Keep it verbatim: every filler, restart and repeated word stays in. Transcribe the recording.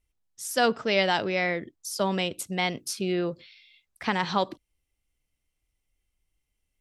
so clear that we are soulmates meant to kind of help